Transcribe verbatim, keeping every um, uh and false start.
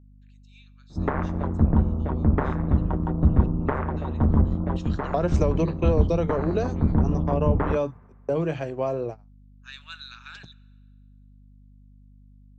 عارف لو دور درجة أولى يا نهار أبيض الدوري هيولع. هيولع